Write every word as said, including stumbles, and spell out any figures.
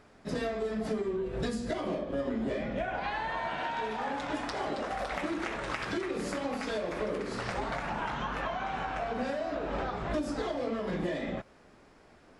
Tell them to discover Birmingham. Yeah. Discover. Do, do the soft sell first. Okay? Discover Birmingham.